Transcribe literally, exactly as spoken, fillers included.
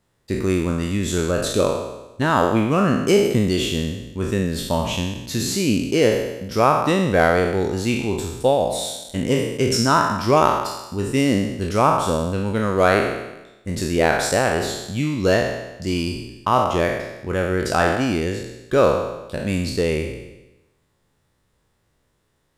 typically when the user lets go. Now we run an if condition within this function to see if dropped-in variable is equal to false. And if it's not dropped within the drop zone, then we're going to write into the app status, you let the object, whatever its I D is, go. That means they